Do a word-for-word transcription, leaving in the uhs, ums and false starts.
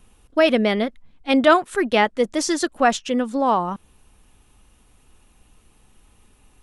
Wait a minute, and don't forget that this is a question of law.